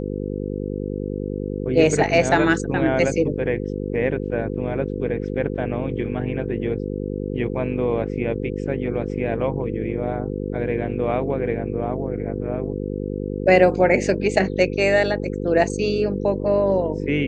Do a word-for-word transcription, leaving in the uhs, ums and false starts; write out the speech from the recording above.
Oye, Esa, pero tú me esa hablas, masa tú me también te hablas sirve. súper experta, tú me hablas súper experta, ¿no? Yo imagínate, yo, yo cuando hacía pizza, yo lo hacía al ojo, yo iba agregando agua, agregando agua, agregando agua. Pero por eso quizás te queda la textura así un poco Sí,